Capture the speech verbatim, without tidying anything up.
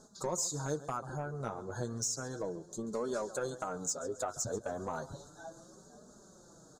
嗰次喺八鄉南慶西路見到有雞蛋仔格仔餅賣